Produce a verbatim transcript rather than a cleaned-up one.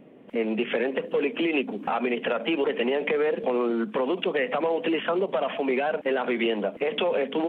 en diferentes policlínicos administrativos que tenían que ver con el producto que estaban utilizando para fumigar en las viviendas. Esto estuvo